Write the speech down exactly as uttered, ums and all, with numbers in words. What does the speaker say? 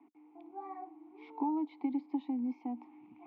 школа четыреста шестьдесят